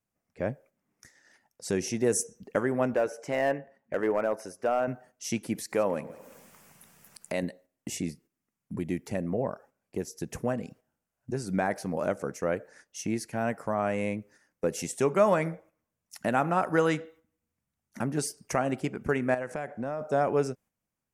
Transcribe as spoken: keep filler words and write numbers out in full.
Okay? So she does, everyone does ten, everyone else is done. She keeps going. And she, we do ten more, gets to twenty. This is maximal efforts, right? She's kind of crying, but she's still going. And I'm not really, I'm just trying to keep it pretty matter of fact. No, that was,